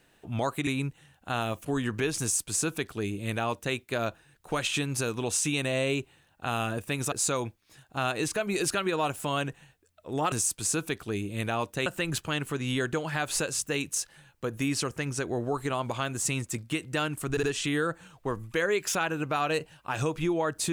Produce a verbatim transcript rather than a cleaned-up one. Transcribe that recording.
marketing uh, for your business specifically. And I'll take uh, questions, a little C and A, uh, things like so. Uh, it's gonna be it's gonna be a lot of fun. A lot of specifically, and I'll take things planned for the year. Don't have set dates, but these are things that we're working on behind the scenes to get done for this year. We're very excited about it. I hope you are too.